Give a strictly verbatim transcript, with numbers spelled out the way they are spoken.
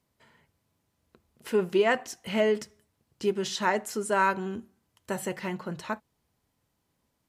für wert hält, dir Bescheid zu sagen, dass er keinen Kontakt hat.